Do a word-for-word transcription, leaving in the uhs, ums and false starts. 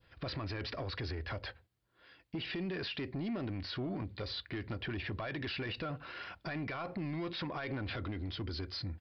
was man selbst ausgesät hat. Ich finde, es steht niemandem zu, und das gilt natürlich für beide Geschlechter, einen Garten nur zum eigenen Vergnügen zu besitzen.